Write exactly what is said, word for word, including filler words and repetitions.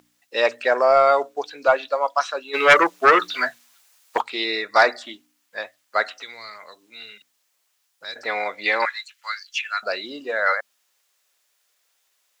é aquela oportunidade de dar uma passadinha no aeroporto, né? Porque vai que, né? Vai que tem uma, algum, né? Tem um avião ali que pode tirar da ilha.